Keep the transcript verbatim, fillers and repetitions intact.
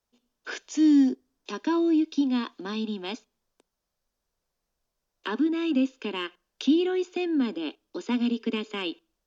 普通、高尾行きが参ります。危ないですから、黄色い線までお下がりください。